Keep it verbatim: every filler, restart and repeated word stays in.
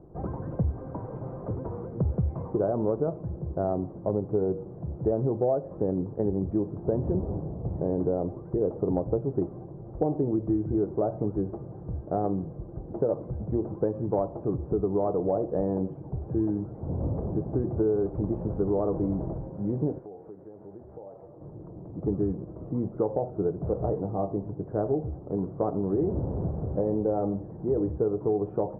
G'day, I'm Roger. Um, I'm into downhill bikes and anything dual suspension, and um, yeah, that's sort of my specialty. One thing we do here at Blackmans is um, set up dual suspension bikes to, to the rider weight and to, to suit the conditions the rider will be using it for. For example, this bike, you can do huge drop-offs with it. It's got eight and a half inches to travel in the front and rear, and um, yeah, we service all the shocks